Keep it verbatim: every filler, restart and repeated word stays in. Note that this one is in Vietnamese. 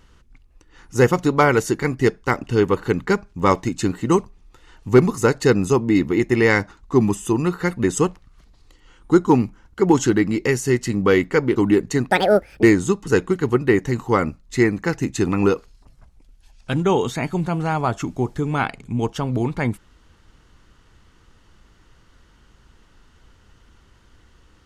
Giải pháp thứ ba là sự can thiệp tạm thời và khẩn cấp vào thị trường khí đốt, với mức giá trần do Bỉ và Italia cùng một số nước khác đề xuất. Cuối cùng, các bộ trưởng đề nghị e xê trình bày các biện cầu điện trên toàn e u để giúp giải quyết các vấn đề thanh khoản trên các thị trường năng lượng. Ấn Độ sẽ không tham gia vào trụ cột thương mại, một trong bốn thành